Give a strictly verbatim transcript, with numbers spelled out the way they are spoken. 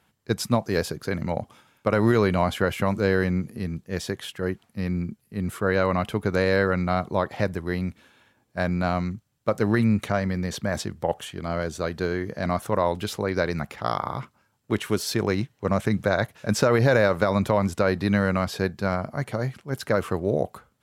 It's not the Essex anymore, but a really nice restaurant there in, in Essex Street in, in Freo, and I took her there and uh, like had the ring, and um, but the ring came in this massive box, you know, as they do, and I thought I'll just leave that in the car, which was silly when I think back. And so we had our Valentine's Day dinner, and I said, uh, okay, let's go for a walk.